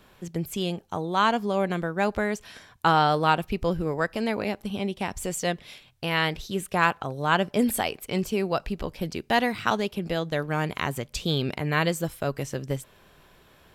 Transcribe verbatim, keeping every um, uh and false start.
has been seeing a lot of lower number ropers, a lot of people who are working their way up the handicap system, and he's got a lot of insights into what people can do better, how they can build their run as a team, and that is the focus of this.